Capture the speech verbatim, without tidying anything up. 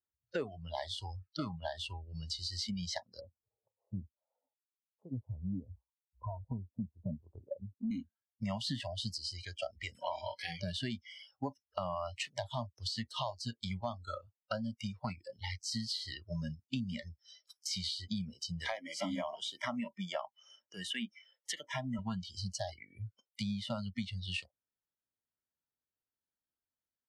对我们来说，对我们来说，我们其实心里想的，嗯，这个产业它会吸引更多的人，嗯。牛市熊市只是一个转变而已。哦 OK， 对，所以我呃 Trip 点 com 不是靠这一万个 N F T 会员来支持我们一年几十亿美金的商业模式，它没有必要。对，所以这个 timing 的问题是在于，第一，虽然是币圈之熊，